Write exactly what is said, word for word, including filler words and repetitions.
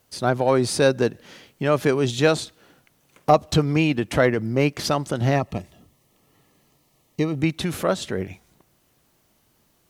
And I've always said that, you know, if it was just up to me to try to make something happen, it would be too frustrating.